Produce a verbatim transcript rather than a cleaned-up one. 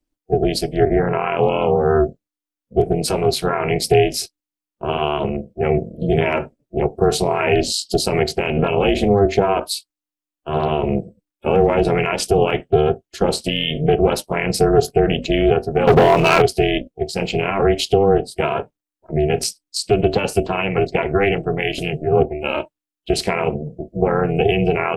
at least if you're here in Iowa or within some of the surrounding states. Um, you know, you can have, you know, personalized to some extent ventilation workshops. Um, otherwise, I mean, I still like the trusty Midwest Plan Service thirty-two that's available on the Iowa State Extension Outreach store. It's got, I mean, it's stood the test of time, but it's got great information if you're looking to just kind of learn the ins and outs